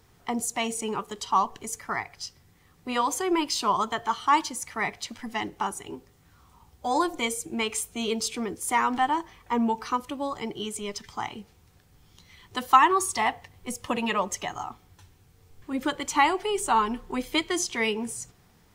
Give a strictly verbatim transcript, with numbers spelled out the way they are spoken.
and spacing of the top is correct. We also make sure that the height is correct to prevent buzzing. All of this makes the instrument sound better and more comfortable and easier to play. The final step is putting it all together. We put the tailpiece on, we fit the strings,